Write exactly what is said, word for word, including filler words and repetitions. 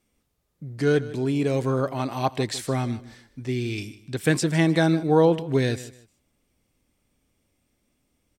good bleed over on optics from the defensive handgun world with